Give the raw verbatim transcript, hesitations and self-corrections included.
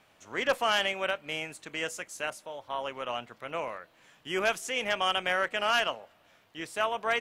redefining what it means to be a successful Hollywood entrepreneur. You have seen him on American Idol. You celebrate